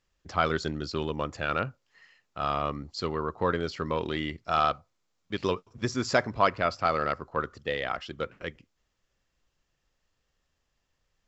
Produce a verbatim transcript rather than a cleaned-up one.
Tyler's in Missoula, Montana. Um, so we're recording this remotely. Uh, this is the second podcast Tyler and I've recorded today, actually. But I,